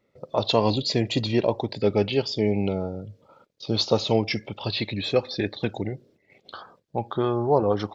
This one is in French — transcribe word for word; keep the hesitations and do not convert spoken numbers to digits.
À Tarazout, c'est une petite ville à côté d'Agadir. C'est une, euh, c'est une station où tu peux pratiquer du surf. C'est très connu. Donc euh, voilà, je